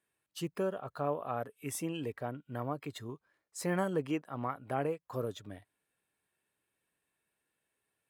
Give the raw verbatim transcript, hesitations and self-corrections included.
ᱪᱤᱛᱟᱹᱨ ᱟᱸᱠᱟᱣ ᱟᱨ ᱤᱥᱤᱱ ᱞᱮᱠᱟᱱ ᱱᱟᱣᱟ ᱠᱤᱪᱷᱩ ᱥᱮᱬᱟ ᱞᱟᱹᱜᱤᱫ ᱟᱢᱟᱜ ᱫᱟᱲᱮ ᱠᱷᱚᱨᱚᱪ ᱢᱮ ᱾